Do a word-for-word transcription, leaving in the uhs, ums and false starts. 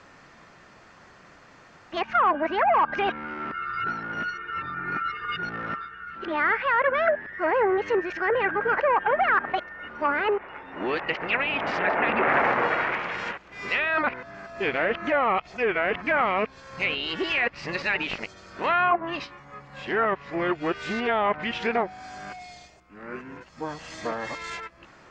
别吵，我嫌我这。Yeah, how do I? I'm missing this one here. We're not all about it. One. Would the nearest? Nam. There go. There go. Hey, here, znaliśmy. Wow, ciepłe, ładnie, piszczy no.